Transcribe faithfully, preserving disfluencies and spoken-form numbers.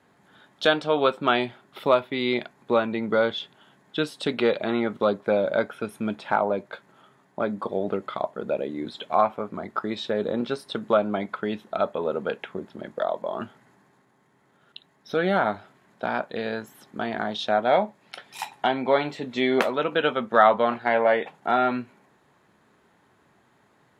gentle with my fluffy blending brush, just to get any of like the excess metallic like gold or copper that I used off of my crease shade, and just to blend my crease up a little bit towards my brow bone. So yeah, that is my eyeshadow. I'm going to do a little bit of a brow bone highlight. Um,